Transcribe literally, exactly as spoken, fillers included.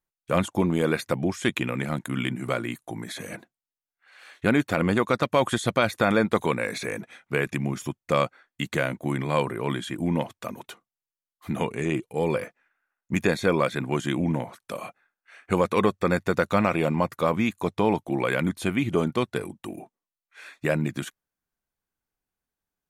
Janskun mielestä bussikin on ihan kyllin hyvä liikkumiseen. Ja nythän me joka tapauksessa päästään lentokoneeseen, Veeti muistuttaa, ikään kuin Lauri olisi unohtanut. No ei ole. Miten sellaisen voisi unohtaa? He ovat odottaneet tätä Kanarian matkaa viikkotolkulla ja nyt se vihdoin toteutuu. Jännitys